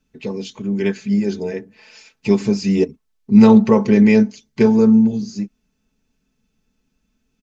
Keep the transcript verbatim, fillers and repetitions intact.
aquelas coreografias, não é? Que ele fazia, não propriamente pela música.